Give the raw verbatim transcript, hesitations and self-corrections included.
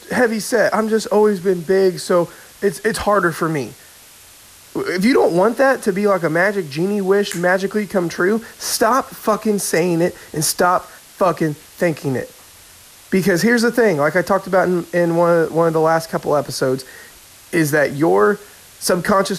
heavy set. I'm just always been big, so it's it's harder for me. If you don't want that to be like a magic genie wish magically come true, stop fucking saying it and stop fucking thinking it. Because here's the thing, like I talked about in, in one, of, one of the last couple episodes, is that your subconscious